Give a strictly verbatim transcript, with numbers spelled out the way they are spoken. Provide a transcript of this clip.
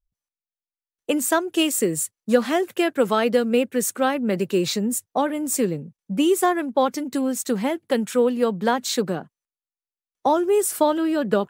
In some cases, your healthcare provider may prescribe medications or insulin. These are important tools to help control your blood sugar. Always follow your doctor